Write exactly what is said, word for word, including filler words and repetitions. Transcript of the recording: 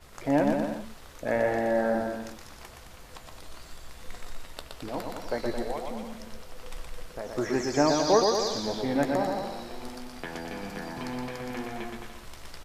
can. And no, thank you for watching. I appreciate the channel support, and we'll see you next time.